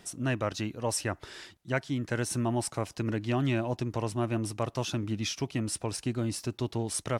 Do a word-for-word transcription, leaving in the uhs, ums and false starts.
najbardziej Rosja. Jakie interesy ma Moskwa w tym regionie? O tym porozmawiam z Bartoszem Bieliszczukiem z Polskiego Instytutu Spraw